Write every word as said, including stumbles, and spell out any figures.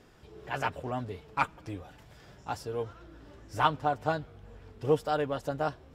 გაზაფხულამდე აქვდივარ. ასე რომ ზამთართან, დროს ტარებასთან და